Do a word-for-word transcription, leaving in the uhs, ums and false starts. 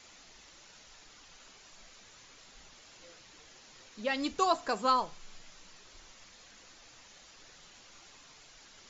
Я не то сказал!